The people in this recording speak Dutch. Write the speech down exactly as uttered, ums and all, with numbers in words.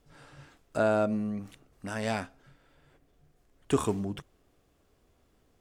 Um, nou ja, tegemoet